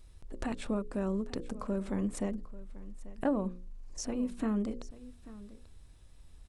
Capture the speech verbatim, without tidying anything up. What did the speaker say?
The Patchwork Girl looked at the clover and said, "Oh, so you found it."